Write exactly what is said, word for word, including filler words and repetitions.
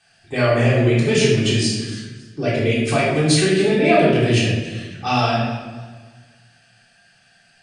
now in the heavyweight division, which is like an eight fight win streak in any other division. Uh,